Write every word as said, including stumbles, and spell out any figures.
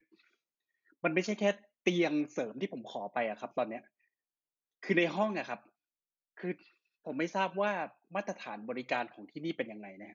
มันไม่ใช่แค่เตียงเสริมที่ผมขอไปอะครับตอนเนี้ยคือในห้องอะครับคือผมไม่ทราบว่ามาตรฐานบริการของที่นี่เป็นยังไงนะ